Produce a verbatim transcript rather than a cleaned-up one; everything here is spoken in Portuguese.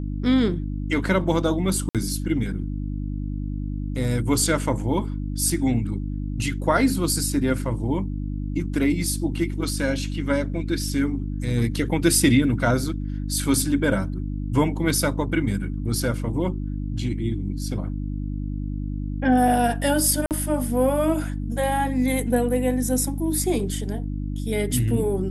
Hum, Eu quero abordar algumas coisas. Primeiro, é, você é a favor? Segundo, de quais você seria a favor? E três, o que que você acha que vai acontecer, é, que aconteceria, no caso, se fosse liberado? Vamos começar com a primeira. Você é a favor de, e, sei lá. ah, eu sou a favor da, le- da legalização consciente, né? Que é tipo, Uhum.